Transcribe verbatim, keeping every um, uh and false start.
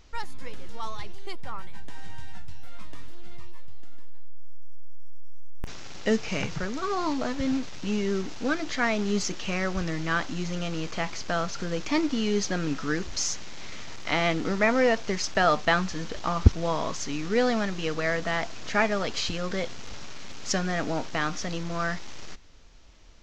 frustrated while I pick on it. Okay, for level eleven, you want to try and use the care when they're not using any attack spells, because they tend to use them in groups. And remember that their spell bounces off walls, so you really want to be aware of that. Try to like shield it so then it won't bounce anymore.